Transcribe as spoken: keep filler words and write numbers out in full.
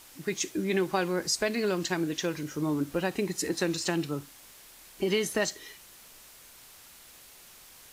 which, you know, while we're spending a long time with the children for a moment, but I think it's, it's understandable, it is that